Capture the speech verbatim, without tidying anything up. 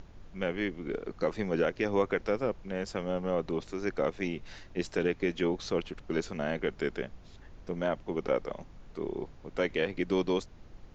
मैं भी काफी मजाकिया हुआ करता था अपने समय में, और दोस्तों से काफी इस तरह के जोक्स और चुटकुले सुनाया करते थे। तो मैं आपको बताता हूँ। तो होता क्या है कि दो दोस्त